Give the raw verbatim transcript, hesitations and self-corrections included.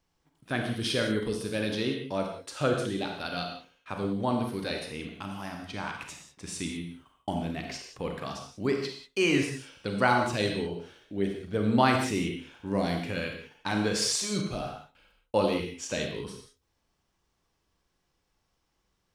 Thank you for sharing your positive energy. I've totally lapped that up. Have a wonderful day, team, and I am jacked to see you on the next podcast, which is the Roundtable with the mighty Ryan Kurd and the super Ollie Stables.